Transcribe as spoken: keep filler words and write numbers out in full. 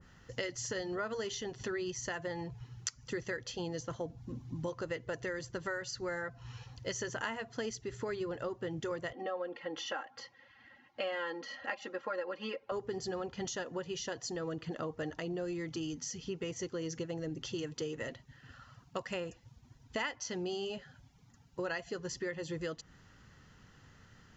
it's in Revelation three, seven through thirteen is the whole book of it, but there's the verse where it says, I have placed before you an open door that no one can shut. And actually before that, what he opens, no one can shut. What he shuts, no one can open. I know your deeds. He basically is giving them the key of David. Okay, that to me, what I feel the Spirit has revealed